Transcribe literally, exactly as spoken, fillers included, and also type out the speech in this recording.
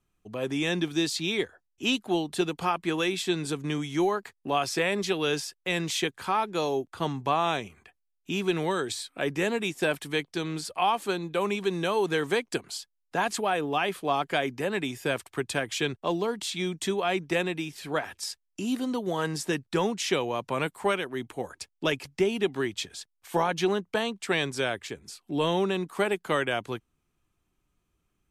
by the end of this year, equal to the populations of New York, Los Angeles, and Chicago combined. Even worse, identity theft victims often don't even know they're victims. That's why LifeLock Identity Theft Protection alerts you to identity threats, even the ones that don't show up on a credit report, like data breaches, fraudulent bank transactions, loan and credit card applications.